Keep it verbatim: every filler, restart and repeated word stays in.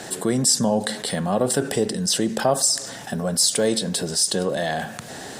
Green smoke came out of the pit in three puffs and went straight into the still air.